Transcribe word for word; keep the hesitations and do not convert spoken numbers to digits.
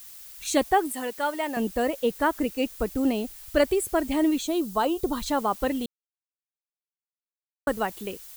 शतक झळकावल्यानंतर एका क्रिकेटपटूने प्रतिस्पर्ध्यांविषयी वाईट भाषा वापरली वाटले.